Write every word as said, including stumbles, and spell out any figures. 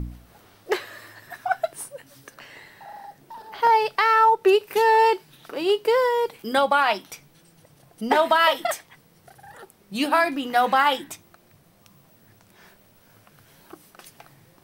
Hey, ow, be good. Be good. No bite. No bite. You heard me, no bite.